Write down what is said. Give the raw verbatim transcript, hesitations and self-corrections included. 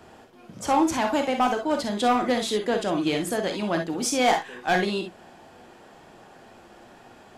从彩绘背包的过程中，认识各种颜色的英文读写，而另一